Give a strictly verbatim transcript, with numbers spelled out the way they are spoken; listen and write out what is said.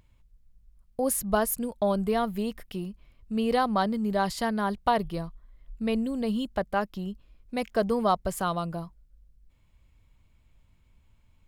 ਉਸ ਬੱਸ ਨੂੰ ਆਉਂਦਿਆਂ ਵੇਖ ਕੇ ਮੇਰਾ ਮਨ ਨਿਰਾਸ਼ਾ ਨਾਲ ਭਰ ਗਿਆ। ਮੈਨੂੰ ਨਹੀਂ ਪਤਾ ਕੀ ਮੈਂ ਕਦੋਂ ਵਾਪਸ ਆਵਾਂਗਾ।